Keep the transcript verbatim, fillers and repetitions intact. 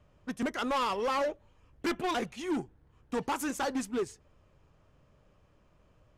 To make not allow people like you to pass inside this place.